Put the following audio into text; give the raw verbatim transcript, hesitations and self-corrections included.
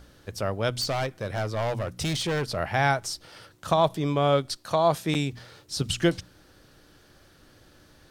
It's our website that has all of our T-shirts, our hats, coffee mugs, coffee, subscription.